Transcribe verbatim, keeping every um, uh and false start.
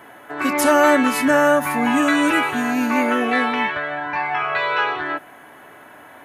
The time is now for you to heal.